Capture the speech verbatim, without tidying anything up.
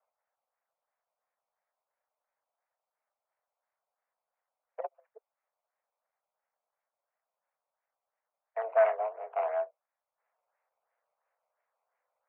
Entendo, entendo.